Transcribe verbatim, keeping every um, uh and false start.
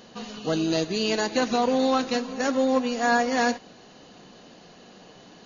والذين كفروا وكذبوا بآياتنا